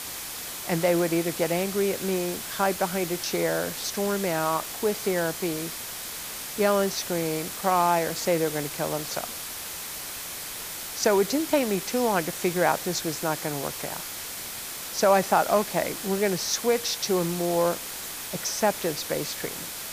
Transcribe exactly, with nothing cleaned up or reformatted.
And they would either get angry at me, hide behind a chair, storm out, quit therapy, yell and scream, cry, or say they're going to kill themselves. So it didn't take me too long to figure out this was not going to work out. So I thought, okay, we're going to switch to a more acceptance-based treatment.